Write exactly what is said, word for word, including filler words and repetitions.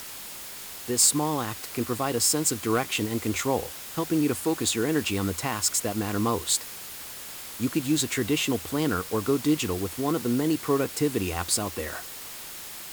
This small act can provide a sense of direction and control, helping you to focus your energy on the tasks that matter most. You could use a traditional planner or go digital with one of the many productivity apps out there.